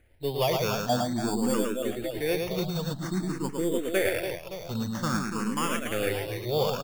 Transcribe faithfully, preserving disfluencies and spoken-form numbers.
The lighter, as you will note, is a scheduling of the crucible affair in return for monetary reward.